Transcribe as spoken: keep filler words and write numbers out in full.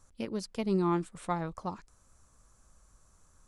It was getting on for five o'clock.